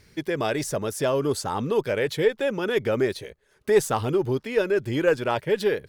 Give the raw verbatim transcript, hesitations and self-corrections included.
તે મારી સમસ્યાઓનો સામનો કરે છે તે મને ગમે છે. તે સહાનુભૂતિ અને ધીરજ રાખે છે.